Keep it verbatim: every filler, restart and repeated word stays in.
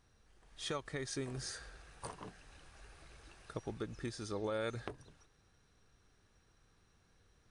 shell casings, a couple big pieces of lead.